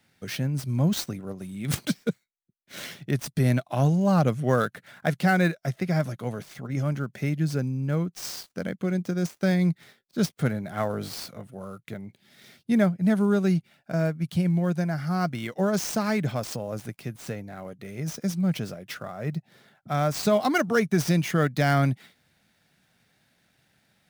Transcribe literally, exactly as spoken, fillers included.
emotions, mostly relieved. It's been a lot of work. I've counted, I think I have like over three hundred pages of notes that I put into this thing. Just put in hours of work, and, you know, it never really uh, became more than a hobby or a side hustle, as the kids say nowadays, as much as I tried. Uh, so I'm going to break this intro down